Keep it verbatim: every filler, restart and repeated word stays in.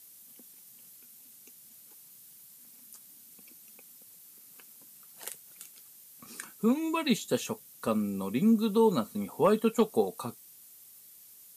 ふんわりした食感のリングドーナツにホワイトチョコをか